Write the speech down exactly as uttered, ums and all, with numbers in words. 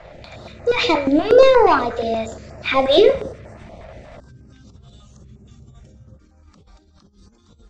You have no ideas, have you?